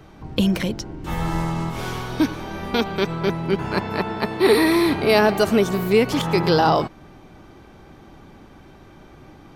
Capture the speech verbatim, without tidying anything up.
Ingrid. Ihr habt doch nicht wirklich geglaubt.